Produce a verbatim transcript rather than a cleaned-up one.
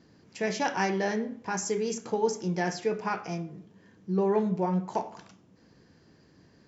Treasure Island Pasir Ris Coast Industrial Park and Lorong Buangkok